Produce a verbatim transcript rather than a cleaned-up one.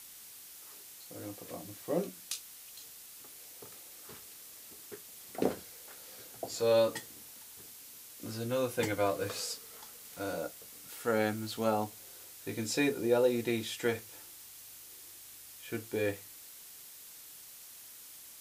So I'm going to put that on the front. So there's another thing about this uh, frame as well. So you can see that the L E D strip should be